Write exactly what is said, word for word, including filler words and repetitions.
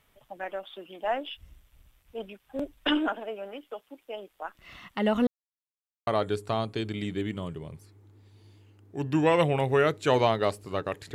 en valeur ce village et du coup rayonner sur tout le territoire. Alors Rajasthan ਤੇ ਦਿੱਲੀ ਦੇ ਵੀ ਨੌਜਵਾਨ ਸੀ। ਉਦੋਂ ਬਾਅਦ ਹੁਣ ਹੋਇਆ ਚੌਦਾਂ ਅਗਸਤ ਦਾ ਇਕੱਠ।